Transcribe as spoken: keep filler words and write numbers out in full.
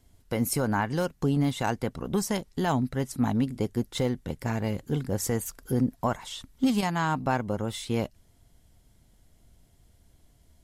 pensionarilor pâine și alte produse la un preț mai mic decât cel pe care îl găsesc în oraș. Liliana Barbăroșie.